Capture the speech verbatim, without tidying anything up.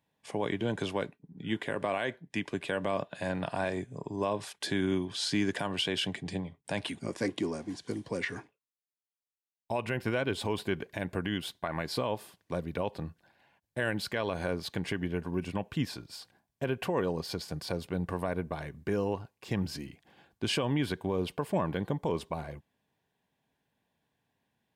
for what you're doing, because what you care about, I deeply care about, and I love to see the conversation continue. Thank you. Oh, thank you, Levi. It's been a pleasure. I'll Drink to That is hosted and produced by myself, Levi Dalton. Aaron Scala has contributed original pieces. Editorial assistance has been provided by Bill Kimsey. The show music was performed and composed by